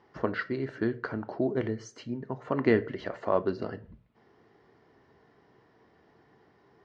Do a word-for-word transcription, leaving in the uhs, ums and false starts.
Von Schwefel kann Coelestin auch von gelblicher Farbe sein.